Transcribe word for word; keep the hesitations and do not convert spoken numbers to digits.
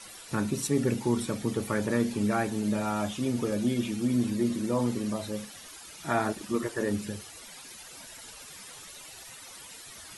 tantissimi percorsi, appunto fare trekking, hiking da cinque, da dieci, quindici, venti km in base alle tue preferenze.